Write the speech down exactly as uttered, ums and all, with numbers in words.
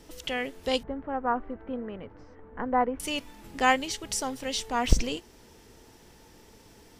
After, bake them for about fifteen minutes. And that is it. Garnish with some fresh parsley.